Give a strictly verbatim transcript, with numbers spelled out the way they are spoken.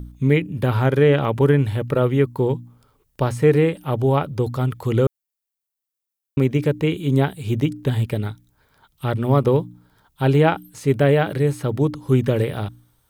ᱢᱤᱫ ᱰᱟᱦᱟᱨ ᱨᱮ ᱟᱵᱚᱨᱮᱱ ᱦᱮᱯᱨᱟᱣᱤᱭᱟᱹ ᱠᱚ ᱯᱟᱥᱮᱨᱮ ᱟᱵᱚᱣᱟᱜ ᱫᱳᱠᱟᱱ ᱠᱷᱩᱞᱟᱹᱣ ᱤᱫᱤ ᱠᱟᱛᱮ ᱤᱧᱟᱹᱜ ᱦᱤᱸᱫᱤᱡ ᱛᱟᱦᱮᱸ ᱠᱟᱱᱟ ᱟᱨ ᱱᱚᱶᱟ ᱫᱚ ᱟᱞᱮᱭᱟᱜ ᱥᱮᱫᱟᱭᱟᱜ ᱨᱮ ᱥᱟᱹᱵᱩᱫ ᱦᱩᱭ ᱫᱟᱲᱮᱭᱟᱜᱼᱟ ᱾